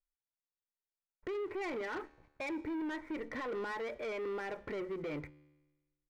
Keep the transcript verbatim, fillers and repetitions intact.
Piny Kenya en piny ma sirkal mare en mar president.